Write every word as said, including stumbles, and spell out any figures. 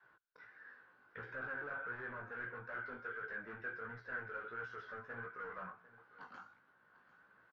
Esta regla prohíbe mantener contacto entre pretendiente tonista mientras dure su estancia en el programa.